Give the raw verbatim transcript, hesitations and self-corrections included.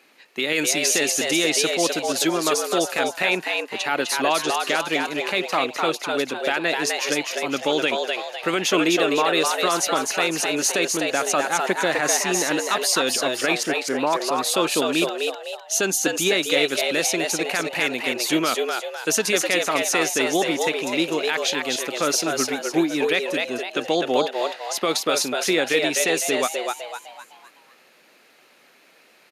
The A N C says the D A supported the Zuma Must Fall campaign, which had its largest gathering in Cape Town, close to where the banner is draped on a building. Provincial leader Marius Fransman claims in the statement that South Africa has seen an upsurge of racist remarks on social media since the D A gave its blessing to the campaign against Zuma. The city of Cape Town says they will be taking legal action against the person who, who erected the, the billboard. Spokesperson Priya Reddy says they were